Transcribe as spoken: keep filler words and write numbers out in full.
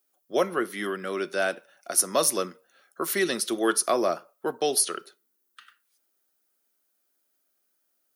One reviewer noted that, as a Muslim, her feelings towards Allah were bolstered.